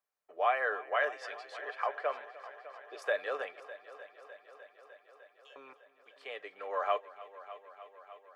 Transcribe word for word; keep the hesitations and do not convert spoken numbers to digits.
Why are why are these things so serious? How come this, that, and the other thing? We can't ignore how